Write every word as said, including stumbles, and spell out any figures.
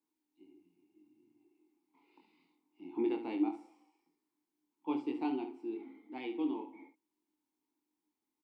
えー、褒めたたえます。こうしてさんがつだいごの